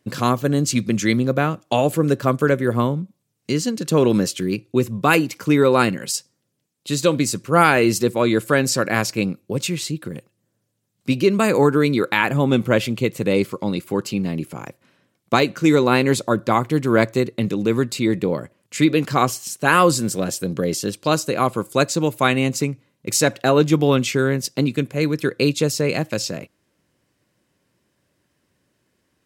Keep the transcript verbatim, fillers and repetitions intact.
confidence you've been dreaming about, all from the comfort of your home, isn't a total mystery with Byte clear aligners. Just don't be surprised if all your friends start asking, what's your secret? Begin by ordering your at-home impression kit today for only fourteen ninety-five dollars. Byte clear aligners are doctor-directed and delivered to your door. Treatment costs thousands less than braces, plus they offer flexible financing, accept eligible insurance, and you can pay with your H S A F S A.